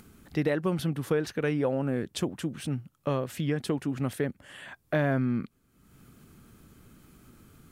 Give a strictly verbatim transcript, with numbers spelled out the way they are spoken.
Det er et album, som du forelsker dig i årene to tusind og fire til to tusind og fem. Øhm,